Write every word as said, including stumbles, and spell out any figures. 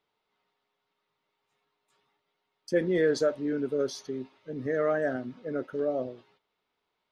Ten years at the university, and here I am in a corral.